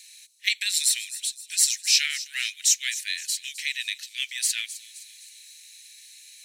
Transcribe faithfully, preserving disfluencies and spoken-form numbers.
Hey, business owners, this is Rashad Brown with Swipe Fast, located in Columbia, South